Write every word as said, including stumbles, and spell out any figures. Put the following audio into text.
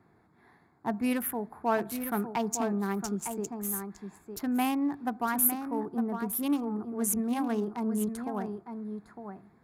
A beautiful quote a beautiful from eighteen ninety-six. From eighteen ninety-six. To men, the bicycle men, in the, the beginning was merely a new toy. A new toy.